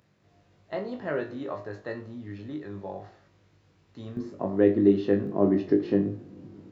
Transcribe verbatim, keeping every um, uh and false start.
Any parody of the standee usually involve themes of regulation or restriction.